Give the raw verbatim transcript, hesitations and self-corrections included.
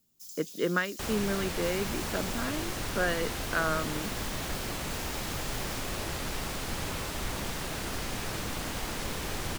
It it might seem really big sometimes, but, um